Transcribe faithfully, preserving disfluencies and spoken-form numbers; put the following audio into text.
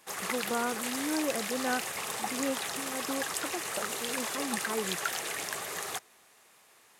ꯑꯍꯧꯕ ꯃꯤꯑꯣꯏ ꯑꯗꯨꯅ ꯕ꯭ꯔꯦꯛꯁꯤꯡ ꯑꯗꯨ ꯊꯕꯛ ꯇꯧꯗꯦ ꯍꯥꯏꯅ ꯍꯥꯏꯔꯤ꯫